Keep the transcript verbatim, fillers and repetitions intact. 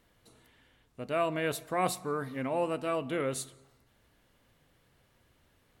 that thou mayest prosper in all that thou doest,